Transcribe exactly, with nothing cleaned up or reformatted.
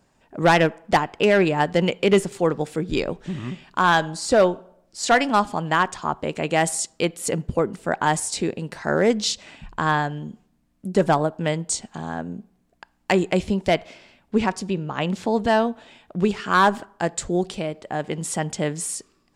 right of that area, then it is affordable for you. Mm-hmm. Um, so starting off on that topic, I guess it's important for us to encourage um, development. Um, I, I think that we have to be mindful, though. We have a toolkit of incentives